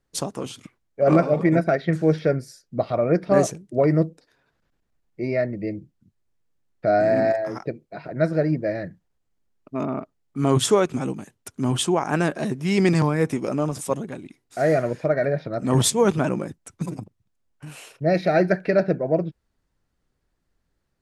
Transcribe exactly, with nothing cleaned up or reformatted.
تسعتاشر. يقول لك اه اه في اه ناس عايشين فوق الشمس بحرارتها، مثلا. واي نوت؟ ايه يعني دي؟ مم، ح- فتبقى ناس غريبة يعني. آه، موسوعة معلومات، موسوعة. انا دي من هواياتي بقى ان انا اتفرج عليه. ايوه انا بتفرج عليه عشان اضحك. موسوعة معلومات. ماشي، عايزك كده تبقى برضو